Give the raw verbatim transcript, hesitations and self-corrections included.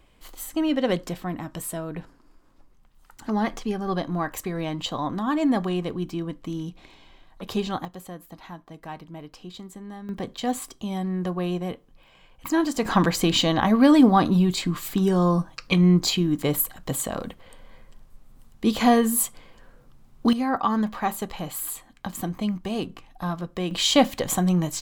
This is going to be a bit of a different episode. I want it to be a little bit more experiential, not in the way that we do with the occasional episodes that have the guided meditations in them, but just in the way that it's not just a conversation. I really want you to feel into this episode because we are on the precipice of something big, of a big shift, of something that's